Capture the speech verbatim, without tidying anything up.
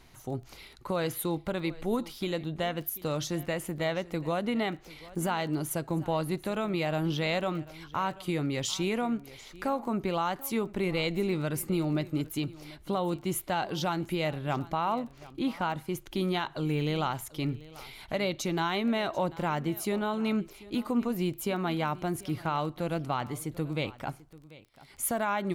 koje su prvi put hiljadu devetsto šezdeset devete. godine zajedno sa kompozitorom i aranžerom Akijom Yaširom kao kompilaciju priredili vrsni umetnici, flautista Jean-Pierre Rampal i harfistkinja Lili Laskin. Reč je naime o tradicionalnim i kompozicijama japanskih autora dvadesetog veka. Saradnju